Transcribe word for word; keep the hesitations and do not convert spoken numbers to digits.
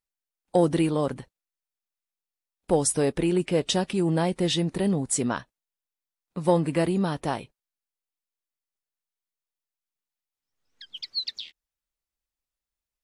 Audre Lorde. Postoje prilike čak i u najtežim trenucima. Wangari Maathai.